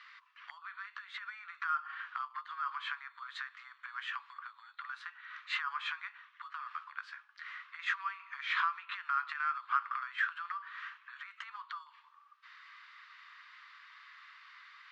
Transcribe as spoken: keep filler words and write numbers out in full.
অবিবাহিত হিসেবেই রিতা প্রথমে আমার সঙ্গে পরিচয় দিয়ে প্রেমের সম্পর্ক গড়ে তুলেছে। সে আমার সঙ্গে প্রতারণা করেছে। এই সময় স্বামীকে না চেনার ভান করায় সুজনও রীতিমতো